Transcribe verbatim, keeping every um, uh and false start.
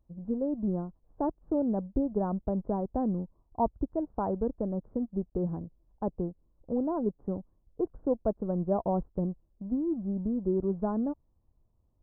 ਜ਼ਿਲ੍ਹੇ ਦੀਆਂ ਸੱਤ ਸੌ ਨੱਬੇ ਗ੍ਰਾਮ ਪੰਚਾਇਤਾਂ ਨੂੰ ਆਪਟੀਕਲ ਫਾਈਬਰ ਕਨੈਕਸ਼ਨ ਦਿੱਤੇ ਹਨ ਅਤੇ ਉਨ੍ਹਾਂ ਵਿੱਚੋਂ ਇੱਕ ਸੌ ਪਚਵੰਜਾ ਔਸਤਨ ਵੀਹ ਜੀ ਬੀ ਦੇ ਰੋਜ਼ਾਨਾ